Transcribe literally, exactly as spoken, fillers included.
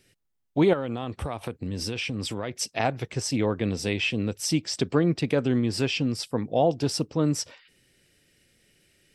We are a nonprofit musicians' rights advocacy organization that seeks to bring together musicians from all disciplines